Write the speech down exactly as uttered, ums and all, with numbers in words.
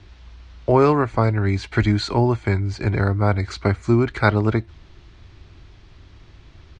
Oil refineries produce olefins and aromatics by fluid catalytic